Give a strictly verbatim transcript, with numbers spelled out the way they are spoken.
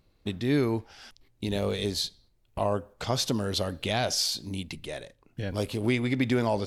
to do, you know, is our customers, our guests need to get it. Yeah. Like we, we could be doing all the